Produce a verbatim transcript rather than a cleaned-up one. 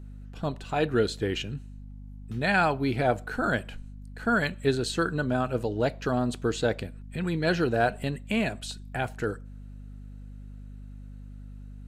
pumped hydro station. Now we have current. Current is a certain amount of electrons per second, and we measure that in amps after.